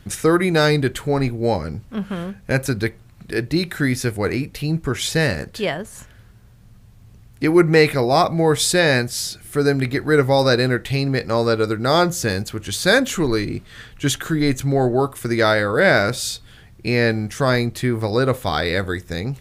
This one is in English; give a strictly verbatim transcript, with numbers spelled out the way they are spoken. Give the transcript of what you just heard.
thirty-nine to twenty-one. Mm-hmm. That's a, de- a decrease of, what, eighteen percent? Yes. It would make a lot more sense for them to get rid of all that entertainment and all that other nonsense, which essentially just creates more work for the I R S in trying to validify everything.